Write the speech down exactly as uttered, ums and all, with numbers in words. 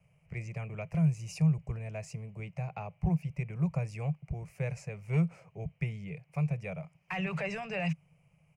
Président de la transition, le colonel Assimi Goïta a profité de l'occasion pour faire ses vœux au pays. Fanta Diarra. À l'occasion de la